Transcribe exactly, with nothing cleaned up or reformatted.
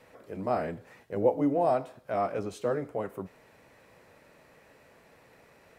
in mind. And what we want uh, as a starting point for